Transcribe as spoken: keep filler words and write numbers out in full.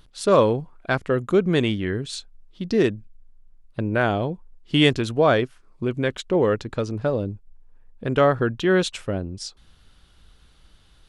So, after a good many years, he did. And now, he and his wife live next door to Cousin Helen, and are her dearest friends.